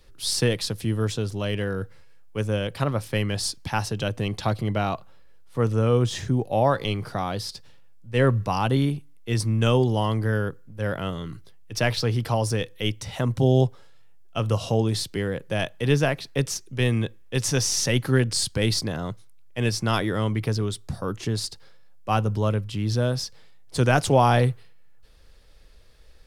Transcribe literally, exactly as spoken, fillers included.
six, a few verses later, with a kind of a famous passage, I think, talking about for those who are in Christ, their body is no longer their own. It's actually, he calls it a temple of the Holy Spirit, that it is actually, it's been, it's a sacred space now, and it's not your own because it was purchased by the blood of Jesus. So that's why